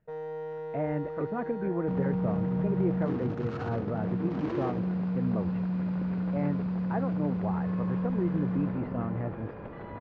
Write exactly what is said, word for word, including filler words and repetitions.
And it's not going to be one of their songs. It's going to be a cover they did of uh, the Bee Gees song, In Motion. And I don't know why, but for some reason the Bee Gees song has this